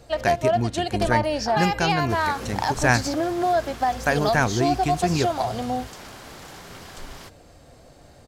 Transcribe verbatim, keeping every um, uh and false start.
cải thiện môi trường kinh doanh, nâng cao năng lực cạnh tranh quốc gia. Tại hội thảo lấy ý kiến doanh nghiệp,